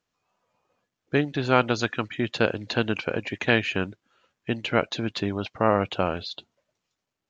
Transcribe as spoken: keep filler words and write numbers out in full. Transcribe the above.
Being designed as a computer intended for education, interactivity was prioritized.